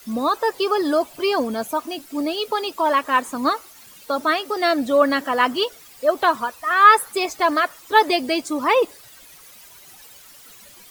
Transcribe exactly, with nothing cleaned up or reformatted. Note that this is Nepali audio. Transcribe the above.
म त केवल लोकप्रिय हुन सक्ने कुनै पनि कलाकारसँग तपाईँको नाम जोड्नका लागि एउटा हताश चेष्टा मात्र देख्दैछु है।